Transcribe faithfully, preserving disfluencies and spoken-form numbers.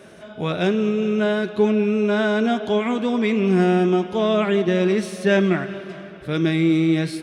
وأنا كنا نقعد منها مقاعد للسمع فمن يستطيع